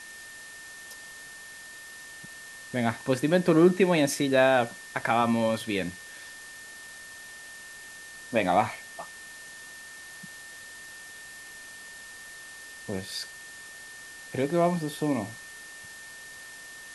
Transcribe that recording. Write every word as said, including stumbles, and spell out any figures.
Venga, pues dime tú el último y así ya acabamos bien. Venga, va. Pues creo que vamos dos uno.